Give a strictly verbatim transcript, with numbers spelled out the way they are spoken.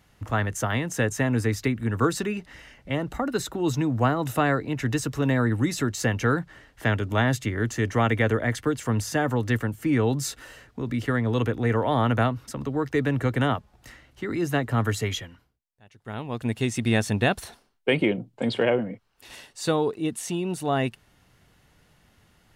climate science at San Jose State University, and part of the school's new Wildfire Interdisciplinary Research Center, founded last year to draw together experts from several different fields. We'll be hearing a little bit later on about some of the work they've been cooking up. Here is that conversation. Patrick Brown, welcome to K C B S In Depth. Thank you. Thanks for having me. So it seems like